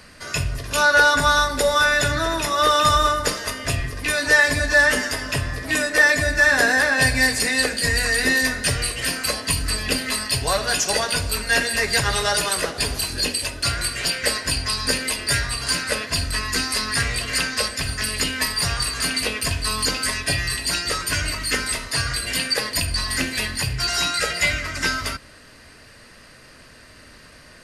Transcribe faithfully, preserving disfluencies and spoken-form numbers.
Karaman boynunu güde güde güde güde geçirdim. Bu arada çobanlık günlerindeki anılarımı anlatıyorum size.